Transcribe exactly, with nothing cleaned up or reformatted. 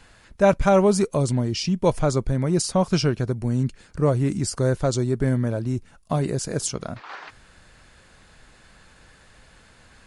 در پروازی آزمایشی با فضاپیمای ساخت شرکت بوئینگ راهی ایستگاه فضایی بین‌المللی آی اس اس شدند.